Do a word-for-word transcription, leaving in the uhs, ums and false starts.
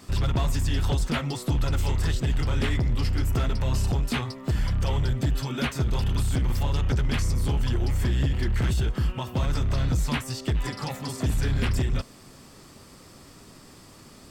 Ich meine Basis hier rausklein, musst du deine Flow-Technik überlegen. Du spielst deine Bars runter, down in die Toilette. Doch du bist überfordert mit dem Mixen, so wie unfähige Köche. Mach weiter deine Songs, ich geb dir Kopfnuss wie Sinne, die